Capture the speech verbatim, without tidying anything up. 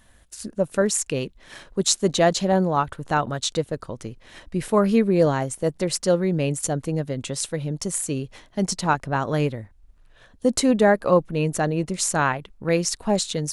the first gate, which the judge had unlocked without much difficulty, before he realized that there still remained something of interest for him to see and to talk about later. The two dark openings on either side raised questions